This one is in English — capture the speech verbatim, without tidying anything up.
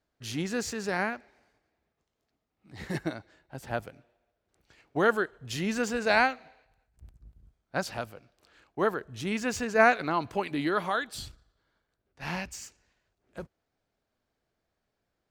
Jesus is at, that's heaven. Wherever Jesus is at, that's heaven. Wherever Jesus is at, and now I'm pointing to your hearts, that's